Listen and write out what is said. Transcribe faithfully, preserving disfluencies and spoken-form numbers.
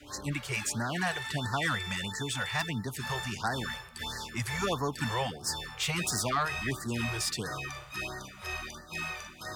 indicates nine out of ten hiring managers are having difficulty hiring. If you have open roles, chances are you're feeling this too.